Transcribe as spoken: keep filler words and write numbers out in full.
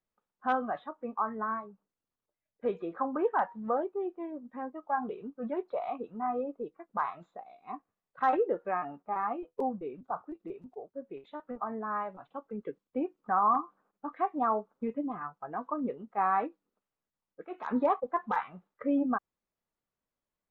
hơn là shopping online. Thì chị không biết là với cái, cái theo cái quan điểm của giới trẻ hiện nay ấy, thì các bạn sẽ thấy được rằng cái ưu điểm và khuyết điểm của cái việc shopping online và shopping trực tiếp nó nó khác nhau như thế nào, và nó có những cái cái cảm giác của các bạn khi mà